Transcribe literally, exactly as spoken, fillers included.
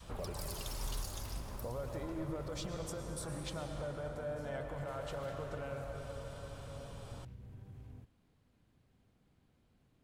Pavle, ty i v letošním roce působíš na P B T ne jako hráč, ale jako trenér.